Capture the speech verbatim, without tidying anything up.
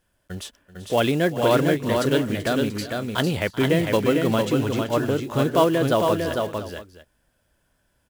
क्वॉलिनट gourmet natural Vita mix आनी Happydent bubble गमाची म्हजी order खंय पावल्या जावपाक जाय